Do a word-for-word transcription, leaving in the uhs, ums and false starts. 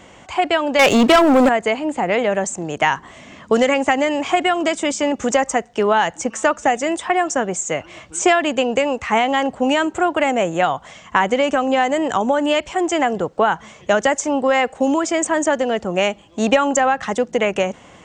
해병대 이병문화제 행사를 열었습니다. 오늘 행사는 해병대 출신 부자 찾기와 즉석사진 촬영 서비스, 치어리딩 등 다양한 공연 프로그램에 이어 아들을 격려하는 어머니의 편지 낭독과 여자친구의 고무신 선서 등을 통해 입영자와 가족들에게